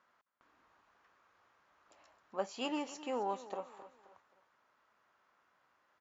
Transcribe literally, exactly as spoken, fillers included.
васильевский остров